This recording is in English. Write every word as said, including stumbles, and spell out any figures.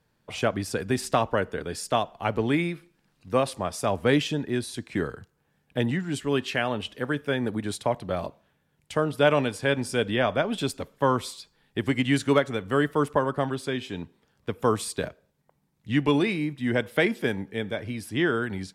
shall be saved. They stop right there. They stop, I believe, thus my salvation is secure. And you just really challenged everything that we just talked about, turns that on its head and said, yeah, that was just the first, if we could use, go back to that very first part of our conversation, the first step. You believed, you had faith in, in that he's here and he's